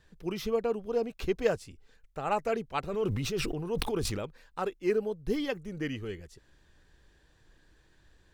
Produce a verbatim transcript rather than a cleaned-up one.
পরিষেবাটার উপরে আমি ক্ষেপে আছি। তাড়াতাড়ি পাঠানোর বিশেষ অনুরোধ করেছিলাম, আর এর মধ্যেই একদিন দেরি হয়ে গেছে!